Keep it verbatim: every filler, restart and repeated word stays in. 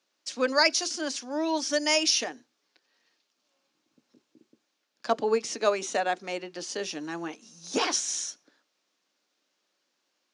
It's when righteousness rules the nation. A couple weeks ago, he said, I've made a decision. I went, yes.